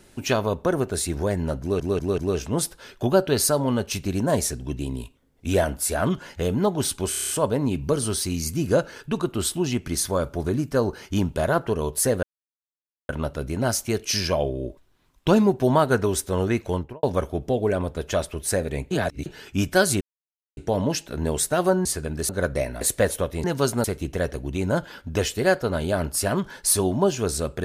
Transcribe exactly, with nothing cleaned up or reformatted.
Получава първата си военна длъжност, когато е само на четиринайсет години. Ян Цян е много способен и бързо се издига, докато служи при своя повелител, императора от северната династия Чжоу. Той му помага да установи контрол върху по-голямата част от Северен Китай и тази помощ не остава седемдесет градена. С петстотин деветдесет и трета година дъщерята на Ян Цян се омъжва за